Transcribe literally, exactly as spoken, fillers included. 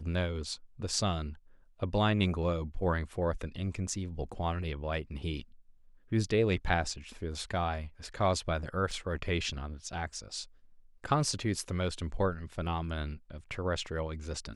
nose, the sun, a blinding globe pouring forth an inconceivable quantity of light and heat, whose daily passage through the sky is caused by the Earth's rotation on its axis, constitutes the most important phenomenon of terrestrial existence.